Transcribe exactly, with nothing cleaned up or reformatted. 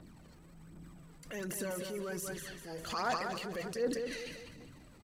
And so he was uh, caught and convicted